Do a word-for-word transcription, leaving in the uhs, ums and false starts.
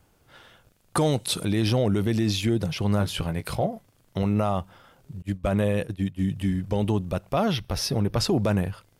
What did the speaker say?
Quand les gens ont levé les yeux d'un journal sur un écran, on a du, banner, du, du, du bandeau de bas de page, passé, on est passé au banner.